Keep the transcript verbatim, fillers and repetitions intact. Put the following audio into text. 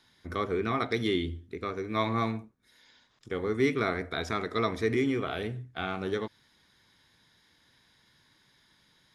Coi thử nó là cái gì thì coi thử ngon không, rồi mới biết là tại sao lại có lòng xe điếu như vậy. À là do